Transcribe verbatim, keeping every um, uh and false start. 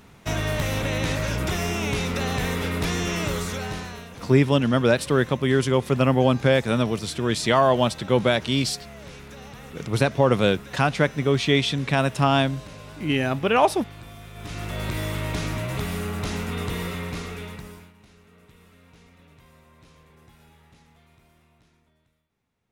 Cleveland, remember that story a couple years ago for the number one pick? And then there was the story Ciara wants to go back east. Was that part of a contract negotiation kind of time? Yeah, but it also...